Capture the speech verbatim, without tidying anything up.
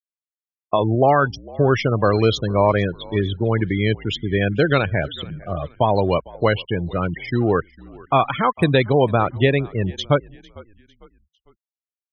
a large portion of our listening audience is going to be interested in. They're going to have some uh, follow-up questions, I'm sure. Uh, how can they go about getting in touch?